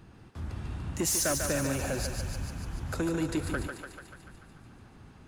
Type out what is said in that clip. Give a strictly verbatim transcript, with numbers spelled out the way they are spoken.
This subfamily has clearly different